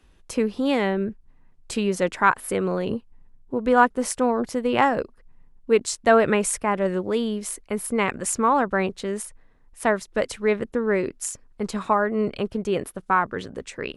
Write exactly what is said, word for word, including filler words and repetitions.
To him, to use a trite simile, will be like the storm to the oak, which, though it may scatter the leaves and snap the smaller branches, serves but to rivet the roots and to harden and condense the fibers of the tree.